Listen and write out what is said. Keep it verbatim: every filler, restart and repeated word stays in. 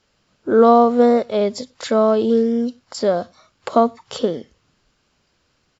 Lauren is drawing the pumpkin.